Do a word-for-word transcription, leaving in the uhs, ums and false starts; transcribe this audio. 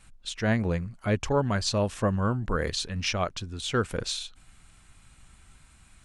Strangling, I tore myself from her embrace and shot to the surface.